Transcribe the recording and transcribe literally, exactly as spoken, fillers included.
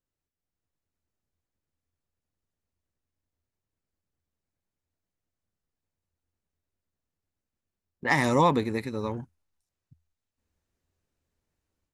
لا، هي رعب كده كده طبعا.